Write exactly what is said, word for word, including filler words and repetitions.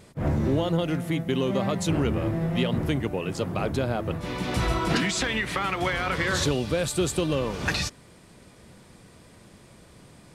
one hundred feet below the Hudson River, the unthinkable is about to happen. Are you saying you found a way out of here? Sylvester Stallone. I just...